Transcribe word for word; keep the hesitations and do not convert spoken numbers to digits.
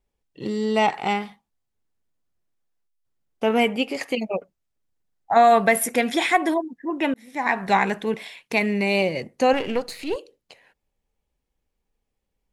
لا. طب هديك اختيارات. اه بس كان في حد هو المفروض جنب فيفي عبده على طول. كان آه، طارق لطفي